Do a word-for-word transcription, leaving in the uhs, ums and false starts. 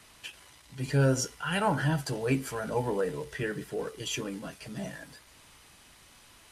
because I don't have to wait for an overlay to appear before issuing my command.